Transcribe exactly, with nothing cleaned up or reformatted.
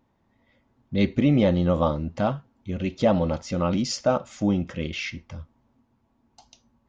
Nei primi anni novanta il richiamo nazionalista fu in crescita.